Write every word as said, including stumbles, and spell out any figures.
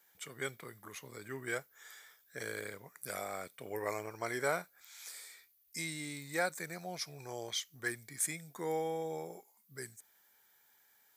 mucho viento, incluso de lluvia, eh, bueno, ya esto vuelve a la normalidad y ya tenemos unos veinticinco, veinte